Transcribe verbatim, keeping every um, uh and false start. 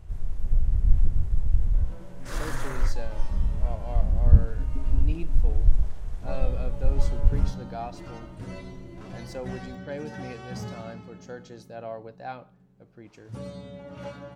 Churches uh, are, are needful of, of those who preach the gospel. And so would you pray with me at this time for churches that are without a preacher?